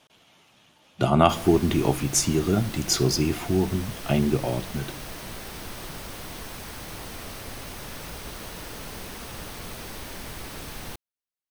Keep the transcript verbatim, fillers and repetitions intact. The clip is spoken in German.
Danach wurden die Offiziere, die zur See fuhren, eingeordnet.